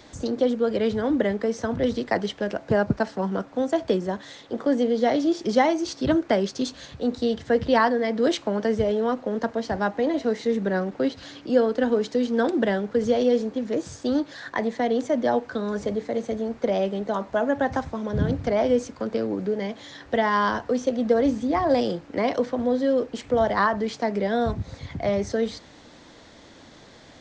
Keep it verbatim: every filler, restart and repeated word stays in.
Sim, que as blogueiras não brancas são prejudicadas pela, pela plataforma, com certeza. Inclusive, já, já existiram testes em que, que foi criado, né, duas contas, e aí uma conta postava apenas rostos brancos e outra rostos não brancos, e aí a gente vê sim a diferença de alcance, a diferença de entrega. Então, a própria plataforma não entrega esse conteúdo, né, para os seguidores ir além, né? O famoso explorar do Instagram, é, suas